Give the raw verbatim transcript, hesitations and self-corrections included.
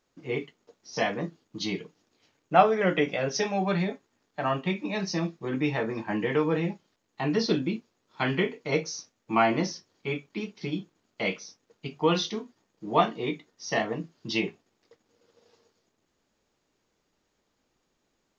eight seven zero. Now we're going to take L C M over here, and on taking L C M we'll be having one hundred over here, and this will be one hundred x minus eighty-three x equals to one eight seven zero.